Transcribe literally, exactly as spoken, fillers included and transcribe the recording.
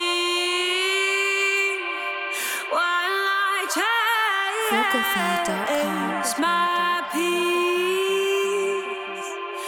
vocal file dot com